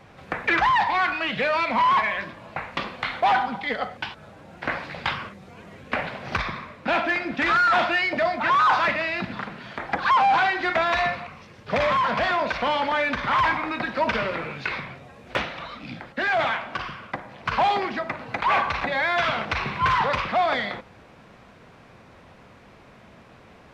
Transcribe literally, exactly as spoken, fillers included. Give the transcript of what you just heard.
Pardon me, dear, I'm hard. Pardon, dear. Nothing, dear, nothing. Don't get excited. Behind your back. Caught a hailstorm I in time from the Dakotas. Here. Hold your breath, dear. We're coming.